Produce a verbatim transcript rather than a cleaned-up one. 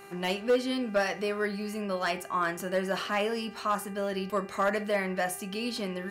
night vision, but they were using the lights on, so there's a highly possibility for part of their investigation, the